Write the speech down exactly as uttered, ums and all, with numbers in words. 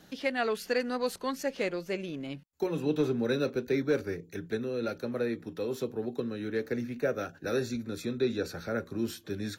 Eligen a los tres nuevos consejeros del I N E. Con los votos de Morena, P T y Verde, el Pleno de la Cámara de Diputados aprobó con mayoría calificada la designación de Yazahara Cruz, Denise